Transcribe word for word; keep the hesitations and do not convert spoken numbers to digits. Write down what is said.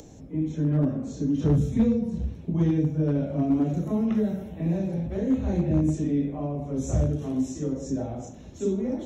interneurons, which are filled with uh, uh, mitochondria and have a very high density of uh, cytochrome C oxidase. So we actually